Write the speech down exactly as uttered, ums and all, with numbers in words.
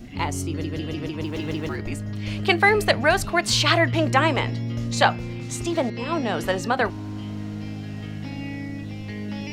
as Steven Rubies, confirms that rose quartz shattered Pink Diamond. So, Steven now knows that his mother